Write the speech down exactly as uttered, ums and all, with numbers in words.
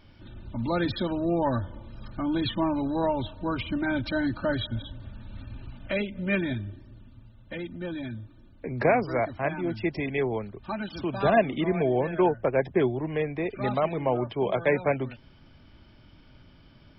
A bloody civil war unleashed one of the world's worst humanitarian crises. Eight million, eight million. Gaza andiyo chete ine hondo. Sudan iri muhondo pakati pehurumende nemamwe mauto akaipanduka.